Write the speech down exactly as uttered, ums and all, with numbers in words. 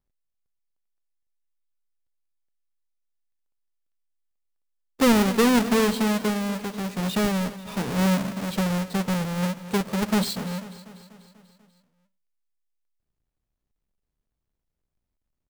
对，如果可以先跟就是学校讨论一下这个就可不可行。